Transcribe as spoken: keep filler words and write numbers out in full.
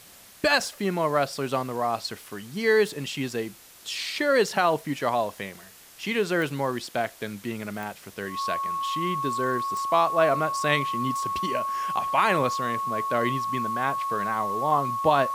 best female wrestlers on the roster for years, and she is a sure as hell future Hall of Famer. She deserves more respect than being in a match for thirty seconds. She deserves the spotlight. I'm not saying she needs to be a, a finalist or anything like that, or he needs to be in the match for an hour long, but